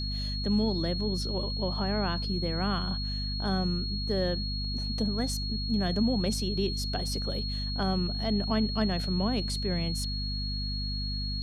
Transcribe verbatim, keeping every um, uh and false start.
the more levels or, or hierarchy there are, um, the the less, you know, the more messy it is, basically. Um, and I, I know from my experience,